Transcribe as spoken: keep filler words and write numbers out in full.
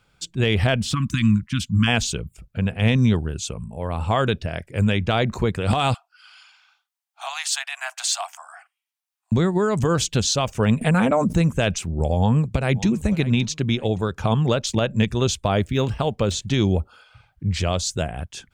They had something just massive, an aneurysm or a heart attack, and they died quickly. Well, at least they didn't have to suffer. We're, we're averse to suffering, and I don't think that's wrong, but I do think it needs to be overcome. Let's let Nicholas Byfield help us do just that.